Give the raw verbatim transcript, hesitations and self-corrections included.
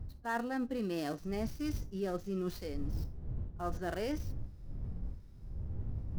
Parlen primer els necis i els innocents. Els darrers